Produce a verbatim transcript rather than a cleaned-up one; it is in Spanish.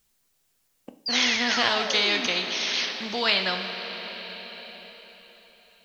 Ok, ok. Bueno,